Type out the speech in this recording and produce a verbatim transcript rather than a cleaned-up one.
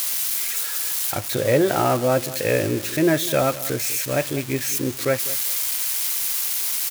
Aktuell arbeitet er im Trainerstab des Zweitligisten Press.